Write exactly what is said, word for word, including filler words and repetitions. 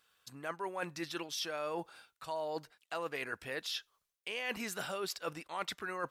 number one digital show called Elevator Pitch. And he's the host of the Entrepreneur